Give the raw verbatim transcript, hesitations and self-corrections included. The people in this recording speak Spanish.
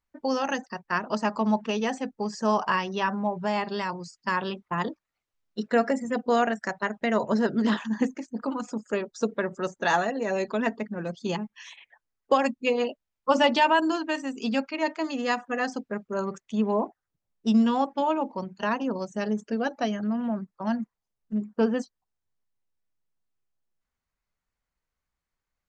pudo rescatar, o sea, como que ella se puso ahí a moverle, a buscarle y tal, y creo que sí se pudo rescatar, pero, o sea, la verdad es que estoy como súper súper frustrada el día de hoy con la tecnología, porque, o sea, ya van dos veces y yo quería que mi día fuera súper productivo y no, todo lo contrario, o sea, le estoy batallando un montón. Entonces,